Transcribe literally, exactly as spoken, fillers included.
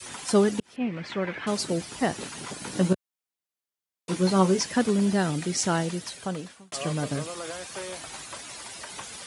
so it became a sort of household pet, and it was always cuddling down beside its funny foster mother.